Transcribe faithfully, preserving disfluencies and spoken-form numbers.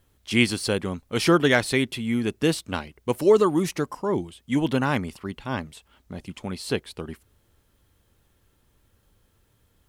Jesus said to him, "Assuredly I say to you that this night, before the rooster crows, you will deny me three times." Matthew twenty-six thirty-four.